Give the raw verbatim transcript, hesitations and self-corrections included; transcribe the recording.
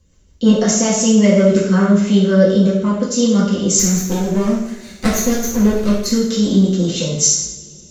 In assessing whether the current figure in the property market is sustainable, experts look at two key indications.